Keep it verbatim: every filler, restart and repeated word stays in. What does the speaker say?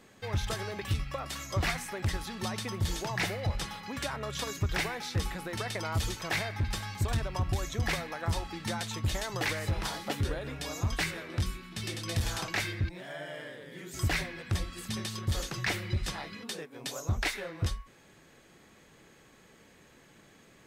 Struggling to keep up or hustling cause you like it and you want more. We got no choice but to run shit cause they recognize we come heavy. So I hit up my boy Junebug like I hope you got your camera ready. Are you ready? Well, I'm chillin', getting how I'm getting it. Hey. Use this pen to paint this picture perfect image. How you living? Well, I'm chillin'.